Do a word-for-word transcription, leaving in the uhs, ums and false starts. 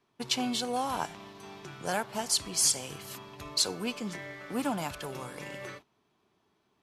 It changed a lot. Let our pets be safe so we can we don't have to worry.